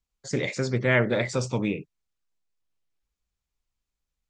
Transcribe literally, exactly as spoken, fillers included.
نفس الاحساس بتاعي، وده احساس طبيعي.